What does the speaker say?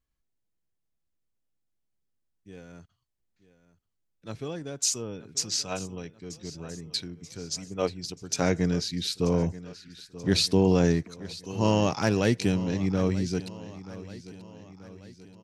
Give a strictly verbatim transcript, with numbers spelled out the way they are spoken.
Yeah. And I feel like that's a it's a sign of like good good writing too, because even though he's the protagonist, you still you're still like, oh, I like him, and you know he's like,